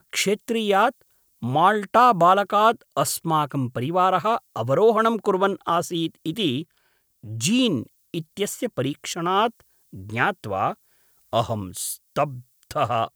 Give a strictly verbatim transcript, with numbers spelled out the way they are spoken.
क्षेत्रीयात् माल्टाबालकात् अस्माकं परिवारः अवरोहणं कुर्वन् आसीत् इति जीन् इत्यस्य परीक्षणात् ज्ञात्वा अहं स्तब्धः।